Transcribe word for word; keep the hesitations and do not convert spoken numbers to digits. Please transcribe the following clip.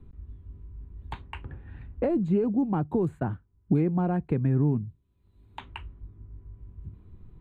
Eji egwu Makossa wee mara Cameroon.